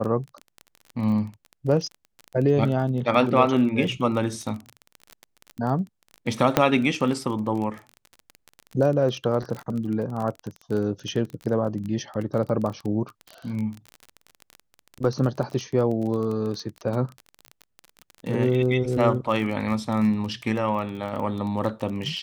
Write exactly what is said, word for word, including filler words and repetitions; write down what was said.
اتخرج. امم بس حاليا يعني الحمد اشتغلت لله بعد شغال. الجيش ولا لسه؟ نعم. اشتغلت بعد الجيش ولا لسه بتدور؟ لا لا اشتغلت الحمد لله، قعدت في في شركة كده بعد الجيش حوالي تلات أربع شهور، امم بس ما ارتحتش فيها وسبتها. ايه إيه السبب؟ اه، طيب يعني مثلا مشكلة ولا ولا المرتب مش